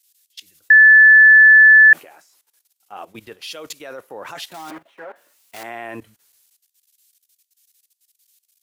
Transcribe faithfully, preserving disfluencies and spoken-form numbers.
She did the podcast. Uh, we did a show together for HushCon. Sure. And